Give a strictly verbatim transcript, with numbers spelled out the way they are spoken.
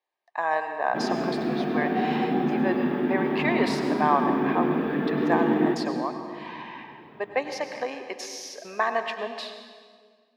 And uh, some customers were even very curious about how we could do that and so on. But basically, it's management